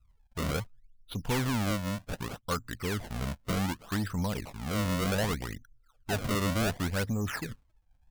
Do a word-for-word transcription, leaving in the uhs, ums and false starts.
Uh, supposing you reached the Arctic Ocean and found it free from ice and moving the navigate, what would it do if we had no ship?